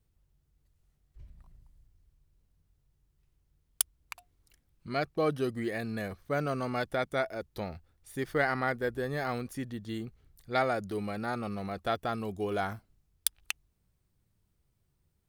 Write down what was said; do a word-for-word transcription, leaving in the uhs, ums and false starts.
Mekpɔ dzogoe ene ƒe nɔnɔmetata etɔ̃ si ƒe amadede nye aŋutiɖiɖi la le dome na nɔnɔmetata nogo la.